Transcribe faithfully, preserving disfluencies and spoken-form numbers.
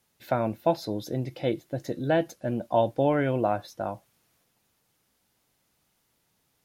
Found fossils indicate that it led an arboreal lifestyle.